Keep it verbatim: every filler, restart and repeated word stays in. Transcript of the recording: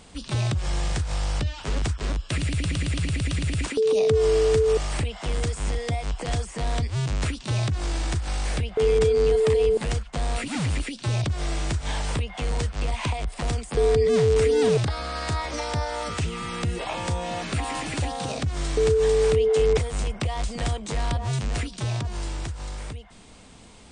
Freak it. Freak it. Freaky with stilettos on. Freak it. Freak it in your favorite thong. Freak it. Freak it with your headphones on. Freak it. I love you. Freak it. Freak it cause you got no job. Freak it.